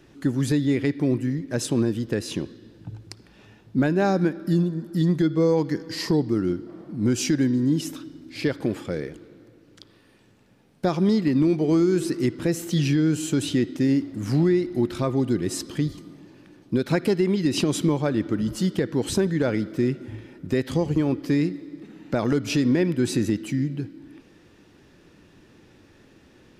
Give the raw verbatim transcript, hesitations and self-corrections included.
que vous ayez répondu à son invitation. Madame Ingeborg Schäuble, Monsieur le ministre, chers confrères, parmi les nombreuses et prestigieuses sociétés vouées aux travaux de l'esprit, notre Académie des sciences morales et politiques a pour singularité d'être orientée par l'objet même de ses études,